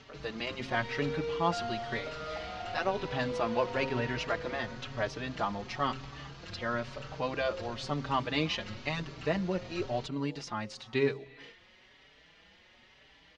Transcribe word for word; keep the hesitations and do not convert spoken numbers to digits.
than manufacturing could possibly create. That all depends on what regulators recommend to President Donald Trump, a tariff, a quota, or some combination, and then what he ultimately decides to do.